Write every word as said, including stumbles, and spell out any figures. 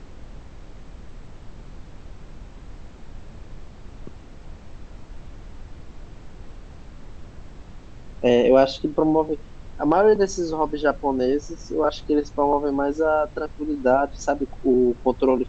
É, eu acho que promove. A maioria desses hobbies japoneses, eu acho que eles promovem mais a tranquilidade, sabe? O controle